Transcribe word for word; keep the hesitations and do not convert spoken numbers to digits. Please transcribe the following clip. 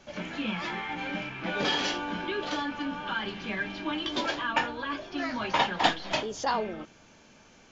Skin. New Johnson's Body Care twenty-four hour lasting moisture lotion. Isaw.